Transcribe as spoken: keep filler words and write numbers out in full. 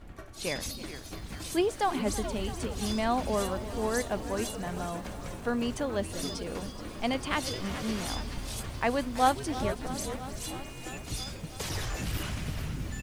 share. Please don't hesitate to email or record a voice memo for me to listen to and attach it in the email. I would love to hear from you.